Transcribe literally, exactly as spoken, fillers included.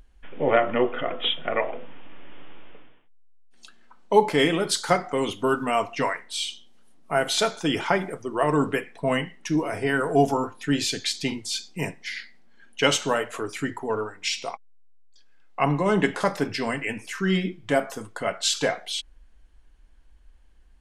will have no cuts at all. Okay, let's cut those birdmouth joints. I have set the height of the router bit point to a hair over three sixteenths inch, just right for a three quarter inch stop. I'm going to cut the joint in three depth of cut steps.